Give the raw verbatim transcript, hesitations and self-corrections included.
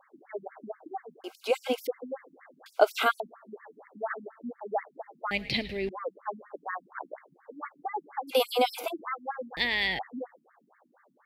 Do you have any of how find temporary? You know, I think uh,